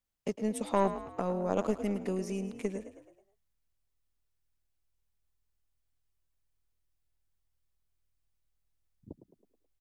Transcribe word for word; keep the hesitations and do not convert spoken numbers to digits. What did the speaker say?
اتنين صحاب او علاقة اتنين متجوزين كده.